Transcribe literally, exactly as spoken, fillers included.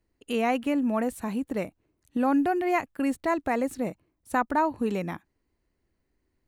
ᱮᱭᱟᱭᱜᱮᱞ ᱢᱚᱲᱮ ᱥᱟᱹᱦᱤᱛ ᱨᱮ ᱞᱚᱱᱰᱚᱱ ᱨᱮᱭᱟᱜ ᱠᱨᱤᱥᱴᱟᱞ ᱯᱮᱞᱮᱥ ᱨᱮ ᱥᱟᱯᱲᱟᱣ ᱦᱩᱭ ᱞᱮᱱᱟ ᱾